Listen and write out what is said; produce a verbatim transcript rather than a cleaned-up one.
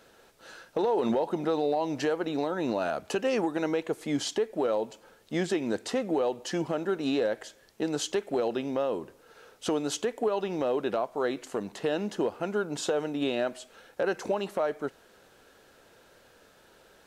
Hello and welcome to the Longevity Learning Lab. Today we're going to make a few stick welds using the TIG Weld two hundred E X in the stick welding mode. So in the stick welding mode it operates from ten to one hundred seventy amps at a twenty-five percent